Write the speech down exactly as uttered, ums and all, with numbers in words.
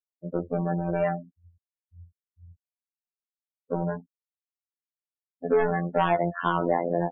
untuk menilaiตรงนั้นเรื่องมันกลายเป็นข่าวใหญ่ไปแล้ว